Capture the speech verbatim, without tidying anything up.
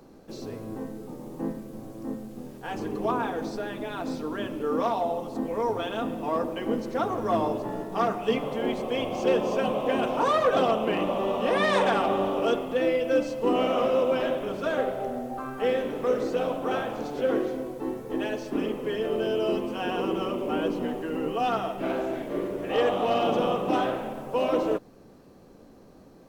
As the choir sang, I surrender all, the squirrel ran up Harv Newman's coveralls. Harv leaped to his feet and said, "Something got hard on me." Yeah! The day the squirrel went berserk in the first self-righteous church in that sleepy little town of Pascagoula. And it was a fight for survival.